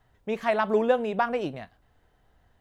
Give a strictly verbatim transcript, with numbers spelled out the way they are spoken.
มีใครรับรู้เรื่องนี้บ้างได้อีกเนี่ย